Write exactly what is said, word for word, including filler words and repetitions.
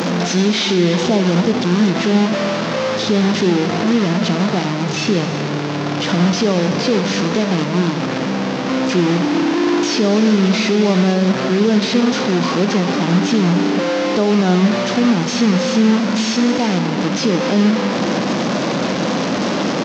即使在人的敌意中，天主依然掌管一切，成就救赎的美意。主，求你使我们无论身处何种环境，都能充满信心，期待你的救恩。